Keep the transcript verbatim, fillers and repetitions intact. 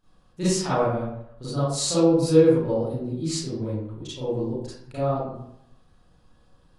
This, however, was not so observable in the eastern wing, which overlooked the garden.